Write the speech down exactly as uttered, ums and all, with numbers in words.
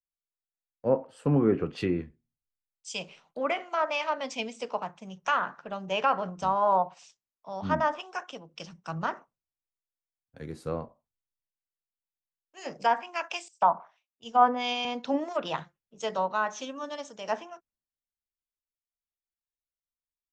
어, 스무고개 좋지. 그치. 오랜만에 하면 재밌을 것 같으니까, 그럼 내가 먼저, 어, 하나 음, 생각해 볼게, 잠깐만. 알겠어. 응, 나 생각했어. 이거는 동물이야. 이제 너가 질문을 해서 내가 생각,